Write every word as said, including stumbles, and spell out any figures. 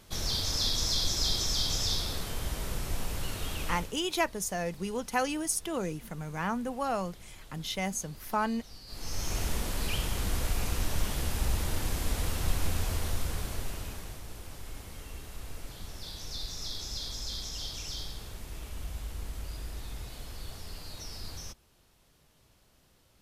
And each episode we will tell you a story from around the world and share some fun